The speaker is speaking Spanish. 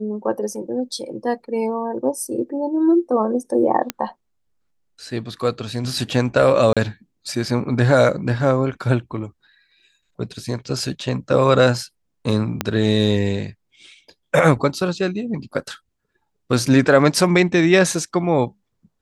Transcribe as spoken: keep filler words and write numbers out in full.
Mm, cuatrocientos ochenta creo, algo así. Piden un montón, estoy harta. Sí, pues cuatrocientos ochenta, a ver, si es un- deja, deja hago el cálculo. Cuatrocientas ochenta horas entre... ¿Cuántas horas ya al día? Veinticuatro. Pues literalmente son veinte días, es como